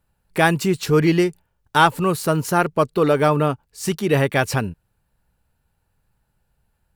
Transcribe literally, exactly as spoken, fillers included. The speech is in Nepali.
कान्छी छोरीले आफ्नो संसार पत्तो लगाउन सिकिरहेका छन्।